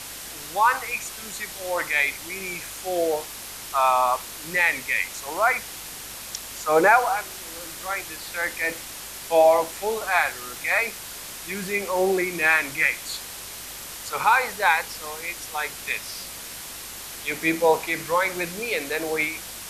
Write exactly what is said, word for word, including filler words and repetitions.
one exclusive OR gate, we need four uh, NAND gates, alright? So now I'm drawing this circuit for full adder, okay? Using only NAND gates. So how is that? So it's like this. You people keep drawing with me, and then we